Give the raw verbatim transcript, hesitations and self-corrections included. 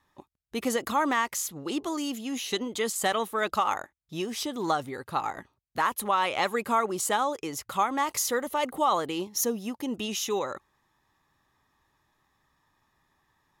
Because at CarMax, we believe you shouldn't just settle for a car. You should love your car. That's why every car we sell is CarMax certified quality, so you can be sure.